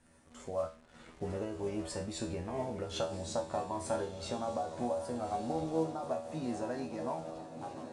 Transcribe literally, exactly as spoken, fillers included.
fois pour me revoyer ça biso que non Blanchard Moussa avant ça l'émission na bateau à cinq à bongo na ba pieds à la non